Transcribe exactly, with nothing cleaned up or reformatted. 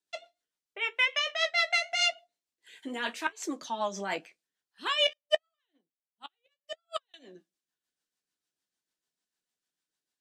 Beep, beep, beep, beep, beep, beep, beep. Now try some calls like, how you doing? How you doing?